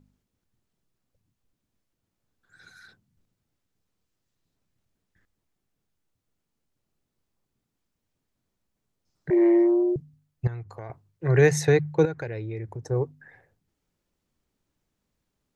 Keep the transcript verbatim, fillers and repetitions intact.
うーん。なんか、俺、末っ子だから言えること